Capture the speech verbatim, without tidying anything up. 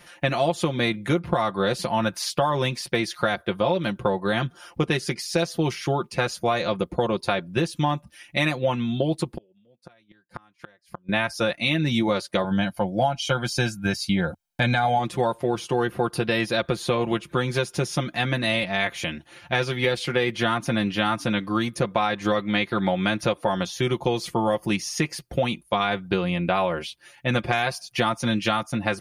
and also made good progress on its Starlink spacecraft development program with a successful short test flight of the prototype this month, and it won multiple multi-year contracts from NASA and the U S government for launch services this year. And now on to our fourth story for today's episode, which brings us to some M and A action. As of yesterday, Johnson and Johnson agreed to buy drug maker Momenta Pharmaceuticals for roughly six point five billion dollars. In the past, Johnson and Johnson has